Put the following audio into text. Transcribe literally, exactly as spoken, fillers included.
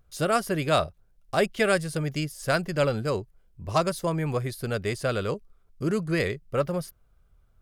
సరాసరిగా ఐక్యరాజ్యసమితి శాంతిదళంలో భాగస్వామ్యం వహిస్తున్న దేశాలలో ఉరుగ్వే ప్రథమ స్థా